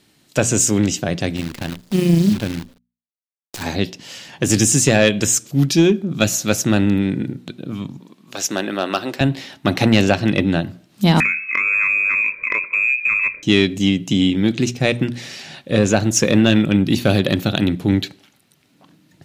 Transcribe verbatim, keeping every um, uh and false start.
dass es so nicht weitergehen kann. Mhm. Und dann halt, also das ist ja das Gute, was, was man, was man immer machen kann. Man kann ja Sachen ändern. Ja. Hier die, die Möglichkeiten, äh, Sachen zu ändern, und ich war halt einfach an dem Punkt,